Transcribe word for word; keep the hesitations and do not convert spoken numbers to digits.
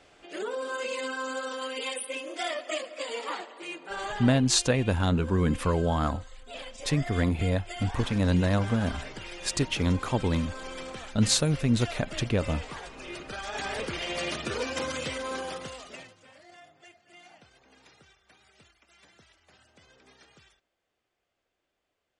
Men stay the hand of ruin for a while, tinkering here and putting in a nail there, stitching and cobbling, and so things are kept together.